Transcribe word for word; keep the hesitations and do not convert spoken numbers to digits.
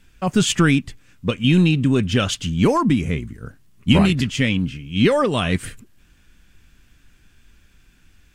off the street, but you need to adjust your behavior. You right. need to change your life.